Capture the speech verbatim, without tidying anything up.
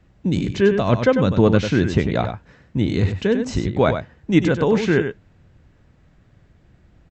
你知道这么多的事情呀，你真奇怪，你这都是……